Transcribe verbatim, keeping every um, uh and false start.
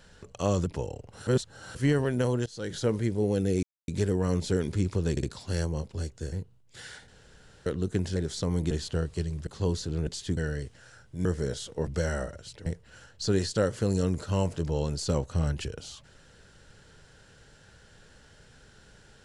other people. If you ever notice, like some people, when they get around certain people, they get clam up like that. Looking to if someone they start getting close to them, it's too very nervous or embarrassed, right? So they start feeling uncomfortable and self-conscious.